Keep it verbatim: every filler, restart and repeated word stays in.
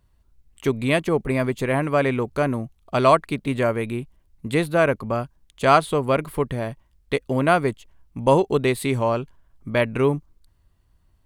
ਝੁੱਗੀਆਂ ਝੋਂਪੜੀਆਂ ਵਿੱਚ ਰਹਿਣ ਵਾਲੇ ਲੋਕਾਂ ਨੂੰ ਅਲਾਟ ਕੀਤੀ ਜਾਵੇਗੀ, ਜਿਸ ਦਾ ਰਕਬਾ ਚਾਰ ਸੌ ਵਰਗ ਫੁੱਟ ਹੈ ਤੇ ਉਨ੍ਹਾਂ ਵਿੱਚ ਬਹੁ ਉਦੇਸੀ ਹਾਲ, ਬੈੱਡਰੂਮ